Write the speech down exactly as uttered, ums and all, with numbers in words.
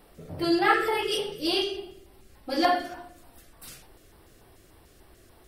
तुलना करें कि एक मतलब